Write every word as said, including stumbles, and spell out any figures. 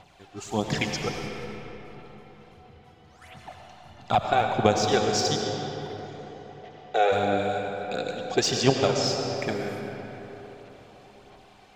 Il me faut un crit, quoi. Après, acrobatie, il y a aussi euh, une précision passe. Donc, euh,